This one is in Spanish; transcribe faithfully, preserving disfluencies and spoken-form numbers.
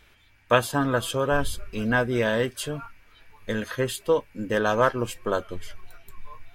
Pasan las horas y nadie ha hecho el gesto de lavar los platos.